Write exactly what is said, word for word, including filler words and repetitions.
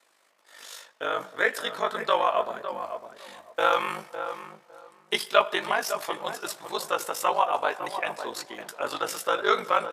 Äh, Weltrekord im Dauerarbeiten. Ähm, ich glaube, den meisten von uns ist bewusst, dass das Dauerarbeiten nicht endlos geht. Also, dass es dann irgendwann